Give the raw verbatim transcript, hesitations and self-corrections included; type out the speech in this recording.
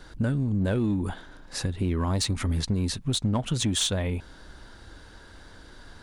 "No, no," said he, rising from his knees, "it was not as you say.